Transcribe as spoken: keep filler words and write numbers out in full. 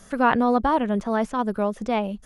forgotten all about it until I saw the girl today.